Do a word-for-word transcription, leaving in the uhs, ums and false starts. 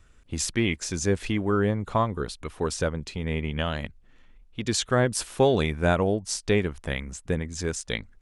He speaks as if he were in Congress before seventeen eighty-nine. He describes fully that old state of things then existing.